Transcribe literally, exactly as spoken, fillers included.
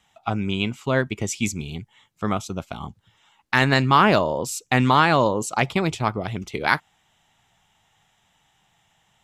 a mean flirt because he's mean for most of the film. And then Miles, and Miles, I can't wait to talk about him too.